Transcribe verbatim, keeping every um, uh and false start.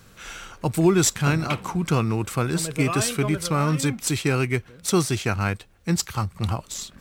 Obwohl es kein akuter Notfall ist, geht es für die zweiundsiebzigjährige zur Sicherheit ins Krankenhaus.